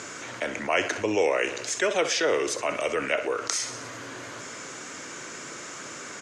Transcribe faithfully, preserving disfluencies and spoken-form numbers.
and Mike Malloy still have shows on other networks.